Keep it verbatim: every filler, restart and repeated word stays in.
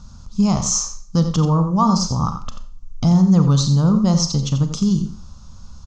Yes, the door was locked, and there was no vestige of a key.